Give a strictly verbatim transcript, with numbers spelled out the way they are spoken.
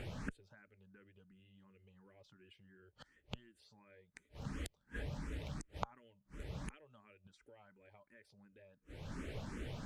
this has happened in W W E on the main roster this year. It's like, I don't, I don't know how to describe like how excellent that